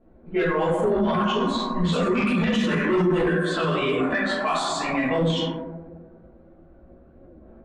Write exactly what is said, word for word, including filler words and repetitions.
Get all four modules, and so recapitulate a little bit of some of the effects processing and voltage